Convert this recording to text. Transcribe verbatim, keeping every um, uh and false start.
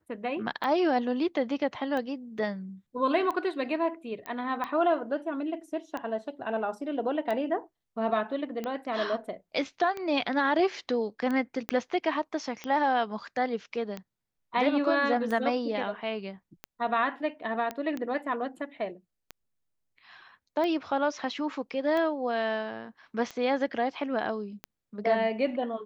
تصدقي؟ ما ايوه، لوليتا دي كانت حلوه جدا. والله ما كنتش بجيبها كتير. انا بحاول دلوقتي اعمل لك سيرش على شكل على العصير اللي بقول لك عليه ده، وهبعته لك دلوقتي على الواتساب. استني، انا عرفته، كانت البلاستيكة حتى شكلها مختلف كده، زي ما يكون ايوه بالظبط زمزمية او كده. حاجة. هبعت لك هبعته لك دلوقتي على الواتساب حالا. طيب خلاص، هشوفه كده و... بس هي ذكريات حلوة قوي، بجد. ده جدا والله.